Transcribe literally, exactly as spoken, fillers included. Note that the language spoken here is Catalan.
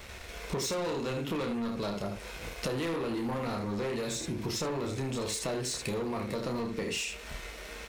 Poseu el dèntol en una plata, talleu la llimona a rodelles i poseu-les dins els talls que heu marcat en el peix.